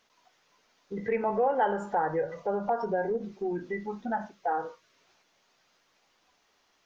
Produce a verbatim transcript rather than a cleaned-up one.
Il primo gol allo stadio è stato fatto da Ruud Gul del Fortuna Sittard.